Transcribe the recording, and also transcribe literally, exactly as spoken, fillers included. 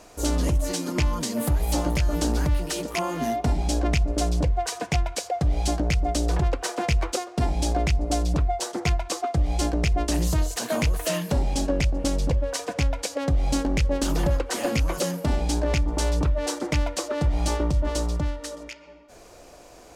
Late in the morning, if I fall down then I can keep crawling. And it's just like an old friend coming up, yeah, I know them.